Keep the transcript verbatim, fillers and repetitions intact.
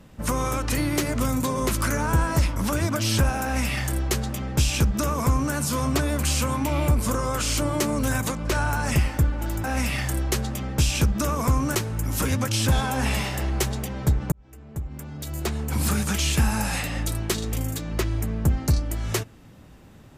Потрібен був край, вибачай, що довго не дзвонив, чому, прошу, не питай, що довго не, вибачай, вибачай.